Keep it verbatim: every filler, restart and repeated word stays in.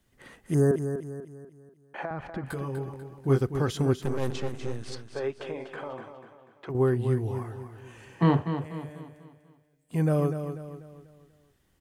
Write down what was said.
You have to go where the person with dementia is. They can't come to where you are. Mm-hmm. You know,